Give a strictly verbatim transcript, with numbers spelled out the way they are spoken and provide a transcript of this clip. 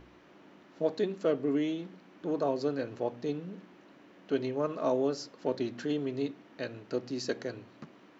fourteen February two thousand and fourteen twenty one hours forty three minute and thirty Second